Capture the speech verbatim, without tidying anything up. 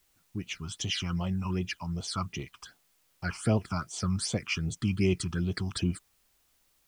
which was to share my knowledge on the subject. I felt that some sections deviated a little too